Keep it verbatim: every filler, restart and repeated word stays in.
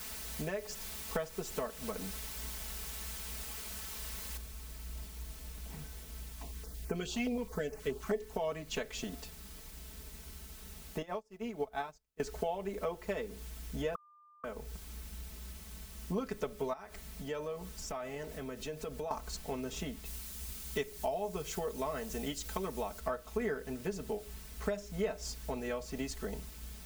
Next, press the Start button. The machine will print a print quality check sheet. The L C D will ask, is quality okay? Yes or no. Look at the black, yellow, cyan, and magenta blocks on the sheet. If all the short lines in each color block are clear and visible, press Yes on the L C D screen.